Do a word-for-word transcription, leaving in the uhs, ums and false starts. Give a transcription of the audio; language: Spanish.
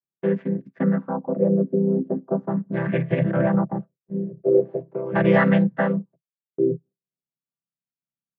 Se me fue ocurriendo así muchas cosas. Ya, este lo voy a anotar. Una herida mental.